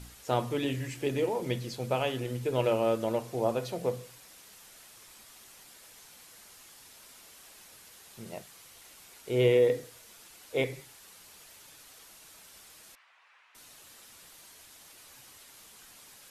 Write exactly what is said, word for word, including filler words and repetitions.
C'est un peu les juges fédéraux, mais qui sont pareil, limités dans leur, euh, dans leur pouvoir d'action, quoi. Génial. Et, et